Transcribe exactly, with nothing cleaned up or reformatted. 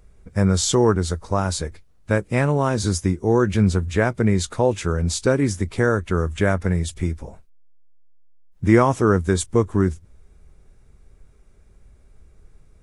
And the Sword is a classic that analyzes the origins of Japanese culture and studies the character of Japanese people. The author of this book, Ruth